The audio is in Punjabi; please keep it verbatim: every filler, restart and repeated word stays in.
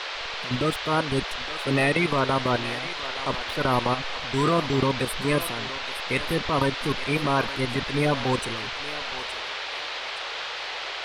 ਹਿੰਦੁਸਤਾਨ ਵਿੱਚ ਸੁਨਹਿਰੀ ਵਾਲਾਂ ਵਾਲੀਆਂ ਅਪਸਰਾਵਾਂ ਦੂਰੋਂ ਦੂਰੋਂ ਦਿਸਦੀਆਂ ਸਨ। ਇੱਥੇ ਭਾਵੇਂ ਝੁੱਟੀ ਮਾਰ ਕੇ ਜਿਤਨੀਆਂ ਬੋਚ ਲਓ।